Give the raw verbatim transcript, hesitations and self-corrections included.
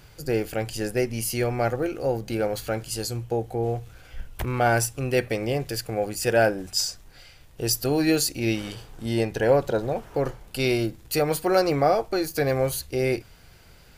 de franquicias de D C o Marvel, o digamos franquicias un poco más independientes como Visceral Studios y, y entre otras, ¿no? Porque si vamos por lo animado, pues tenemos eh,